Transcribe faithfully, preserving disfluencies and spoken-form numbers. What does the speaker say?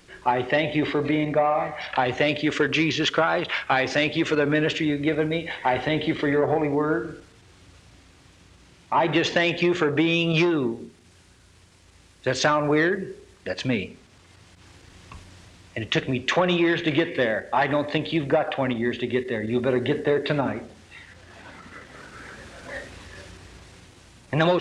I thank you for being God. I thank you for Jesus Christ. I thank you for the ministry you've given me. I thank you for your holy word. I just thank you for being you. Does that sound weird? That's me. And it took me twenty years to get there. I don't think you've got twenty years to get there. You better get there tonight. And the most